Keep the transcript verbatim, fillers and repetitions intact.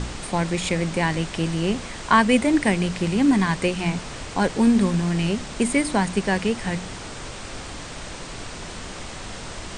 Oxford विश्वविद्यालय के लिए आवेदन करने के लिए मनाते हैं और उन दोनों ने इसे स्वास्तिका के घर